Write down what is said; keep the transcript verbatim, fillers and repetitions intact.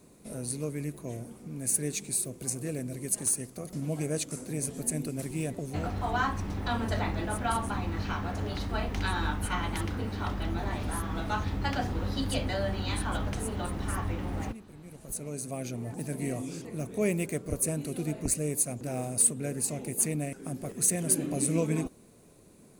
Zelo veliko nesreč, ki so prizadele energetski sektor. Mnogi več kot trideset procentov energije. Celo izvažamo energijo. Lahko je nekaj procentov tudi posledica, da so bile visoke cene, ampak vseeno smo pa zelo veliko